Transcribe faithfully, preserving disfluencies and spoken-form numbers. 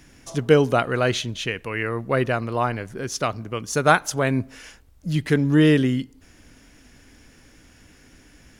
to build that relationship, or you're way down the line of starting to build. So that's when you can really